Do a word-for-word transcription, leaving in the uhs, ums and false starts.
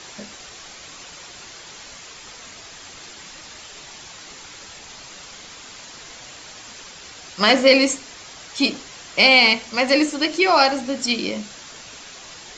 Mas eles que é, mas ele estuda que horas do dia?